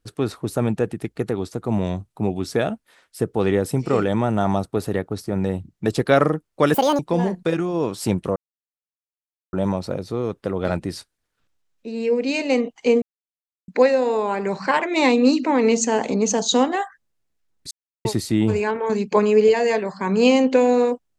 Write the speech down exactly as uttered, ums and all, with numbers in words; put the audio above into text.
pues justamente a ti te- que te gusta como, como bucear, se podría sin Sí. problema, nada más pues sería cuestión de, de checar cuál es Sería y cómo, nada. pero sin problema, o sea, eso te lo Y, garantizo. y Uriel, en- en- ¿puedo alojarme ahí mismo en esa, en esa zona? Sí, sí, O sí. digamos, disponibilidad de alojamiento.